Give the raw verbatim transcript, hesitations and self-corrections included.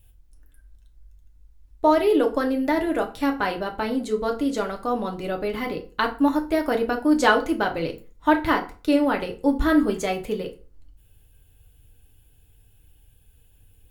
ପରେ ଲୋକନିନ୍ଦାରୁ ରକ୍ଷା ପାଇବା ପାଇଁ ଯୁବତୀ ଜଣକ ମନ୍ଦିର ବେଢ଼ାରେ ଆତ୍ମହତ୍ୟା କରିବାକୁ ଯାଉଥିବାବେଳେ ହଠାତ୍ କେଉଁଆଡ଼େ ଉଭାନ ହୋଇଯାଇଥିଲେ ।